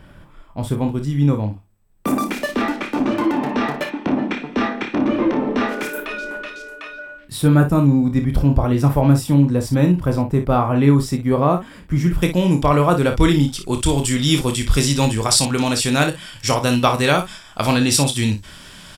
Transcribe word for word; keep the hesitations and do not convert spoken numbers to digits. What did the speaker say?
en ce vendredi huit novembre. Ce matin, nous débuterons par les informations de la semaine présentées par Léo Segura, puis Jules Frécon nous parlera de la polémique autour du livre du président du Rassemblement national, Jordan Bardella, avant la naissance d'une